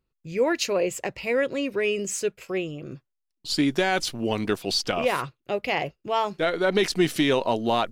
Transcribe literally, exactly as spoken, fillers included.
Your choice apparently reigns supreme. See, that's wonderful stuff. Yeah, okay. Well, that, that makes me feel a lot